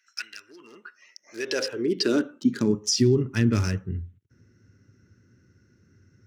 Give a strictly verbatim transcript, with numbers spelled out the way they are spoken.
An der Wohnung wird der Vermieter die Kaution einbehalten.